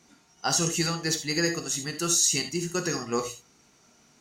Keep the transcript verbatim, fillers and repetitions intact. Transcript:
ha surgido un despliegue de conocimiento científico-tecnológico.